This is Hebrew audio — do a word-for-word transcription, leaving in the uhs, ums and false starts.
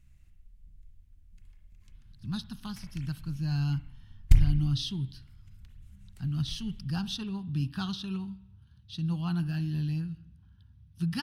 מה שתפס אותי דווקא זה, זה הנואשות. הנואשות גם שלו, בעיקר שלו, שנורא נגע לי ללב, וגם